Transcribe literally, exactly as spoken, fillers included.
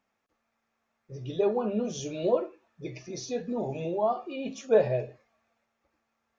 Deg lawan n uzemmur deg tissirt n ugummu-a i yettwahar.